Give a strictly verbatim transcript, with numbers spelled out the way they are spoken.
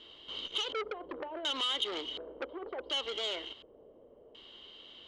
Happy to butter on margarine. The ketchup's over there.